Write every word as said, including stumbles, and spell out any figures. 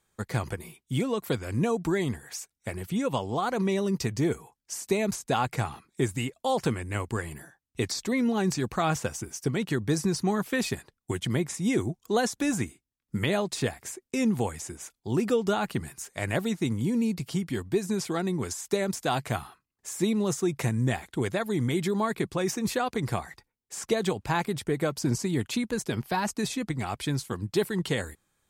company, you look for the no-brainers. And if you have a lot of mailing to do, Stamps dot com is the ultimate no-brainer. It streamlines your processes to make your business more efficient, which makes you less busy. Mail checks, invoices, legal documents, and everything you need to keep your business running with Stamps dot com. Seamlessly connect with every major marketplace and shopping cart. Schedule package pickups and see your cheapest and fastest shipping options from different carriers.